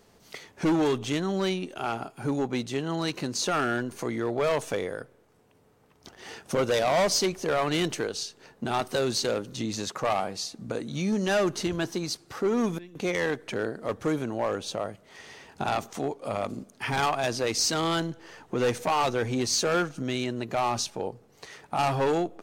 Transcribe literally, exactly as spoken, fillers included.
who will genuinely, uh, who will be genuinely concerned for your welfare. For they all seek their own interests, not those of Jesus Christ. But you know Timothy's proven character, or proven worth, sorry, uh, for um, how as a son with a father he has served me in the gospel. I hope